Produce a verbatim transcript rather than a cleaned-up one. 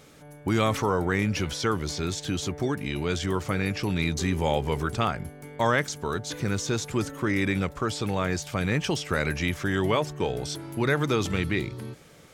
We offer a range of services to support you as your financial needs evolve over time. Our experts can assist with creating a personalized financial strategy for your wealth goals, whatever those may be.